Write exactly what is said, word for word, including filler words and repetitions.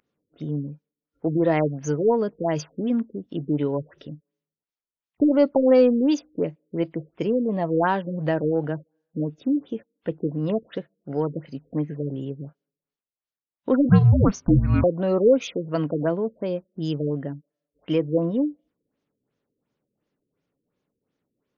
стены, убирает золото, осинки и березки. Выпалые листья запестрели на влажных дорогах, на тихих, потемневших водах речных заливов. Уже в одной роще звонкоголосая иволга. Вслед за ним